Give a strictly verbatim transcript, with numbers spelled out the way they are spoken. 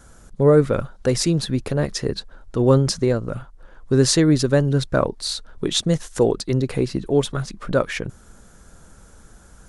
Moreover, they seem to be connected, the one to the other, with a series of endless belts, which Smith thought indicated automatic production.